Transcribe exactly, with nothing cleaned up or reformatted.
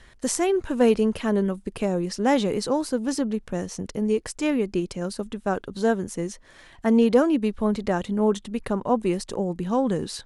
The same pervading canon of vicarious leisure is also visibly present in the exterior details of devout observances, and need only be pointed out in order to become obvious to all beholders.